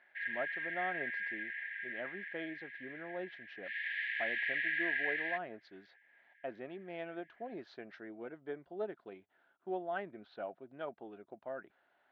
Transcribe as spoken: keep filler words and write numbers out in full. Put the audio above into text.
as much of a nonentity in every phase of human relationship by attempting to avoid alliances as any man of the twentieth century would have been politically who aligned himself with no political party.